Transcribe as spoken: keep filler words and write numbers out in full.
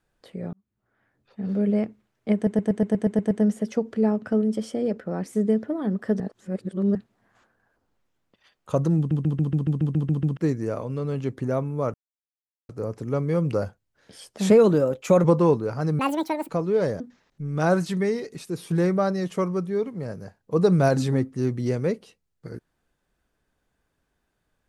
Tüyo. Yani böyle ya da da da da da da da da da mesela çok pilav kalınca şey yapıyorlar. Sizde yapıyorlar mı kadın? Böyle Kadın bu- bu- bu- bu- bu- bu- bu- bu- bu- buradaydı ya. Ondan önce pilav mı vardı hatırlamıyorum da. işte. Şey oluyor, çorbada oluyor. Hani mercimek çorbası kalıyor ya. Mercimeği işte Süleymaniye çorba diyorum yani. O da Hı hı. mercimekli bir yemek. Böyle